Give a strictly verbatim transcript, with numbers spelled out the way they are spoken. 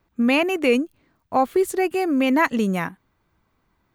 ᱢᱮᱱ ᱤᱫᱟᱹᱧ ᱚᱯᱷᱤᱥ ᱨᱮᱜᱮ ᱢᱮᱱᱟᱜ ᱞᱤᱧᱟ ᱾